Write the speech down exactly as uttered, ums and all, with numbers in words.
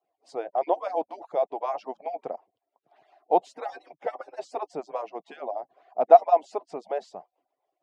a nového ducha do vášho vnútra. Odstránim kamenné srdce z vášho tela a dám vám srdce z mäsa.